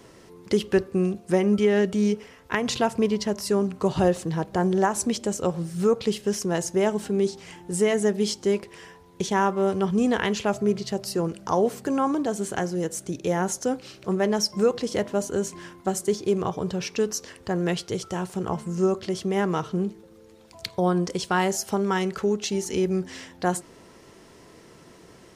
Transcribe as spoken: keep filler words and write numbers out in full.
dich bitten, wenn dir die Einschlafmeditation geholfen hat, dann lass mich das auch wirklich wissen, weil es wäre für mich sehr, sehr wichtig. Ich habe noch nie eine Einschlafmeditation aufgenommen, das ist also jetzt die erste. Und wenn das wirklich etwas ist, was dich eben auch unterstützt, dann möchte ich davon auch wirklich mehr machen. Und ich weiß von meinen Coaches eben, dass